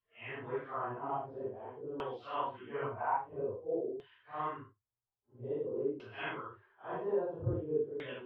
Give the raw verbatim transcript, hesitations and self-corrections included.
And we're trying to compensate back to the middle cells to get them back into the fold come mid to late September. I'd say that's a pretty good figure.